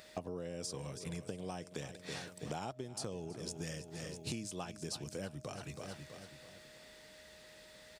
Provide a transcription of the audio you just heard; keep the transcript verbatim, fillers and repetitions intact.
Alvarez or anything like that. What I've been told is that he's like this with everybody.